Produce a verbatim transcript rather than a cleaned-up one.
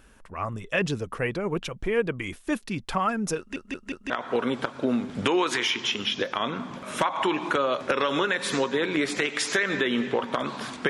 Around the edge of the crater, which appeared to be fifty times at a pornit acum douăzeci și cinci de ani. Faptul că rămâneți model este extrem de important.